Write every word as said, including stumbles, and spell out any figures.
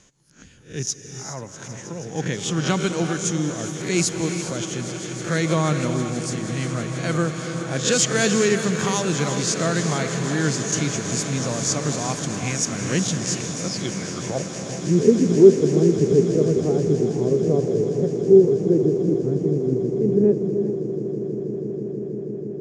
It's out of control. Okay, so we're jumping over to our Facebook questions. Craigon, no, we won't say your name right ever. I just graduated from college and I'll be starting my career as a teacher. This means I'll have summers off to enhance my wrenching skills. That's a good result. Do you think it's worth the money to take summer classes in auto shop and tech school, or should I just keep renting using the internet?